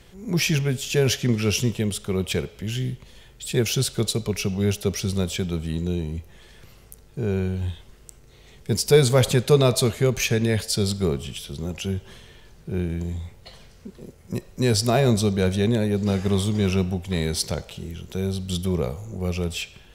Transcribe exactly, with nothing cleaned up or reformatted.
Musisz być ciężkim grzesznikiem, skoro cierpisz i właściwie wszystko, co potrzebujesz, to przyznać się do winy. I, yy, więc to jest właśnie to, na co Hiob się nie chce zgodzić. To znaczy, yy, nie, nie znając objawienia, jednak rozumie, że Bóg nie jest taki, że to jest bzdura. Uważać